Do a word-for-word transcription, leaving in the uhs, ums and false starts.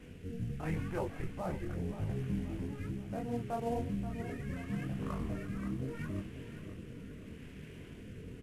I felt the bicycle. Pedal, pedal, pedal.